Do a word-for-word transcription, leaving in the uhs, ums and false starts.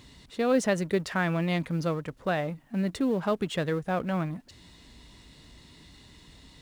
She always has a good time when Nan comes over to play, and the two will help each other without knowing it.